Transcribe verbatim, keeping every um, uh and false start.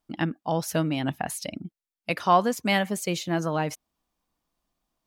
I'm also manifesting. I call this manifestation as a life.